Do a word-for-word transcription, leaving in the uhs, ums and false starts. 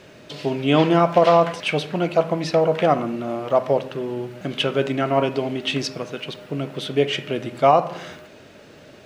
Spun eu neapărat ce o spune chiar Comisia Europeană în raportul M C V din ianuarie două mii cincisprezece. O spune cu subiect și predicat.